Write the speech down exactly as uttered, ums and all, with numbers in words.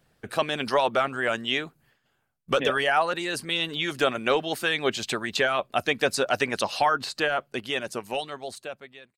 to come in and draw a boundary on you. But yeah. the reality is, man, you've done a noble thing, which is to reach out. I think that's a, I think it's a hard step. Again, it's a vulnerable step again.